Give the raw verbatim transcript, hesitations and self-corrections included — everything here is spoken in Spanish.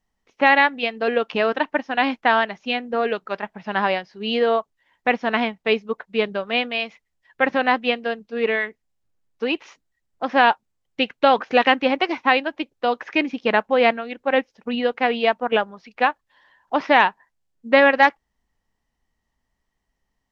Instagram viendo lo que otras personas estaban haciendo, lo que otras personas habían subido, personas en Facebook viendo memes, personas viendo en Twitter tweets, o sea, TikToks, la cantidad de gente que estaba viendo TikToks que ni siquiera podían oír por el ruido que había por la música. O sea, de verdad